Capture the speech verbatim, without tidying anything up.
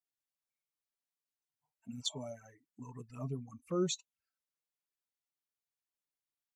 And that's why I loaded the other one first.